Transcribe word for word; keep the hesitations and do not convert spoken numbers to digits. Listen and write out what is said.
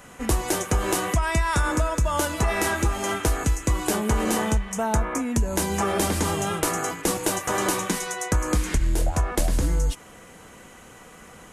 Fire go burn them. Down in Babylon.